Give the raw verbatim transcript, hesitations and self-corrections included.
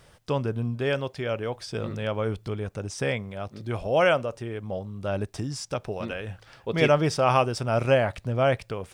Det noterade jag också mm. när jag var ute och letade säng, att mm. du har ända till måndag eller tisdag på mm. dig. Och Medan till... vissa hade sån här räkneverk då,